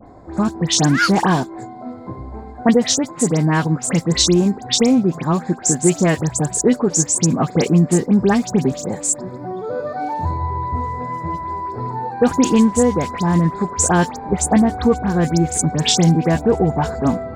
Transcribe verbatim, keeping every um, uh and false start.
Fortbestand der Art. An der Spitze der Nahrungskette stehend, stellen die Graufüchse sicher, dass das Ökosystem auf der Insel im Gleichgewicht ist. Doch die Insel der kleinen Fuchsart ist ein Naturparadies unter ständiger Beobachtung.